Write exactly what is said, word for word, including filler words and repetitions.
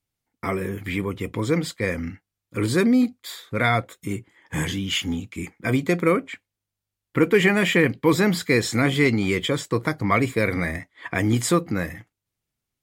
Ale v životě pozemském lze mít rád i hříšníky. A víte proč? Protože naše pozemské snažení je často tak malicherné a nicotné,